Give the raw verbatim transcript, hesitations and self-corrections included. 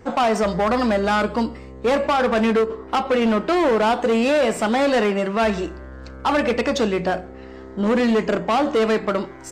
பாயசம் போடணும் எல்லாருக்கும் ஏற்பாடு பண்ணிடு அப்படின்னுட்டு ராத்திரியே சமையலறை நிர்வாகி அவர்கிட்ட சொல்லிட்டார். நூறு லிட்டர் பால் தேவைப்படும்.